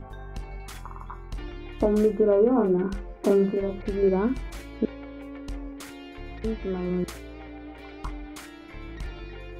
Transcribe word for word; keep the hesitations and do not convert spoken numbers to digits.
Omizira yona omizira kibira